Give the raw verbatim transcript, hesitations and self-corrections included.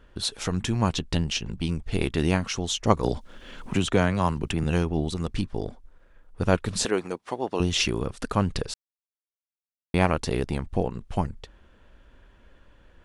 from too much attention being paid to the actual struggle which was going on between the nobles and the people, without considering the probable issue of the contest, the reality of the important point.